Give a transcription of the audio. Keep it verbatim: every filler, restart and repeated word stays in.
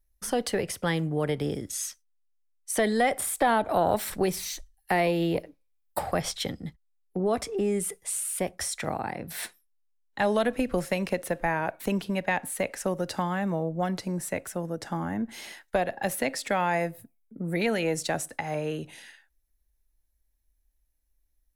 Also to explain what it is. So let's start off with a question. What is sex drive? A lot of people think it's about thinking about sex all the time or wanting sex all the time, but a sex drive really is just a